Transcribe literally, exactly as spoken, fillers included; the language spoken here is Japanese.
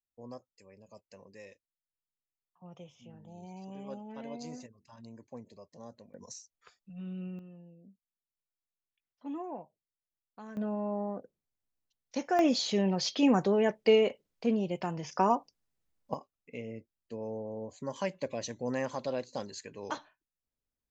こうなってはいなかったので、そうですようん、それは、あれは人生ね。のターニングポイントだったなと思います。うーん。その、あのー世界一周の資金はどうやって手に入れたんですか？あ、えーっと、その入った会社ごねん働いてたんですけど、あ、